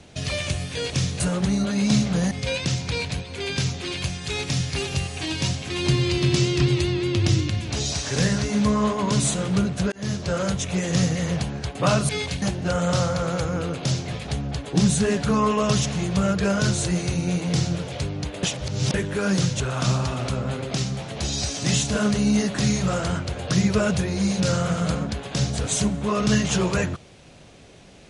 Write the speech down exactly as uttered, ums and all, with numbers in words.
Tell me where you met. Krenimo sa mrtve tačke, Barzetar, uz ekološki magazin, čekaju čar. Ništa nije kriva, kriva drina, za suporne čovek.